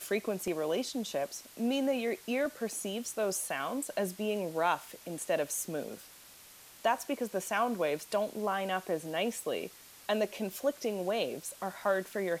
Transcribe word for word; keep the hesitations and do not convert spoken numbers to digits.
frequency relationships mean that your ear perceives those sounds as being rough instead of smooth. That's because the sound waves don't line up as nicely, and the conflicting waves are hard for your